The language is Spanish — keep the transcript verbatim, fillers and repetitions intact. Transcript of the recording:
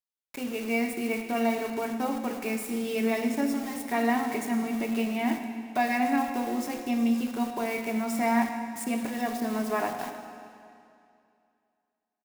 que llegues directo al aeropuerto, porque si realizas una escala, aunque sea muy pequeña, pagar en autobús aquí en México puede que no sea siempre la opción más barata.